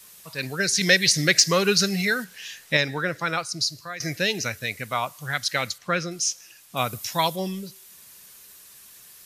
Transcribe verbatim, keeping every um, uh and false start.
And we're going to see maybe some mixed motives in here, and we're going to find out some surprising things, I think, about perhaps God's presence, uh, the problems